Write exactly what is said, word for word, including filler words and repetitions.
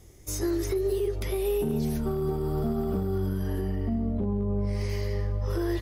Something you paid for.